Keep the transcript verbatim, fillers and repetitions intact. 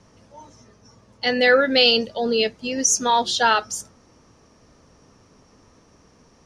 And there remained only a few small shops.